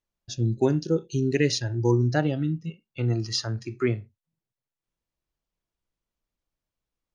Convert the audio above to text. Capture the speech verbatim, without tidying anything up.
Tras su encuentro ingresan voluntariamente en el de Saint-Cyprien.